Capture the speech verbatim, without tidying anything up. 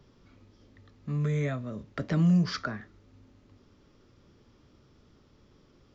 marvel потому что